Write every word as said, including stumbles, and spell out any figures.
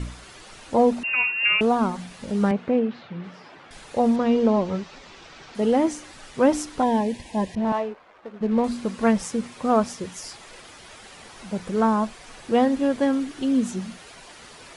Oh, love and my patience, O my Lord, the less respite had I from the most oppressive crosses, but love rendered them easy.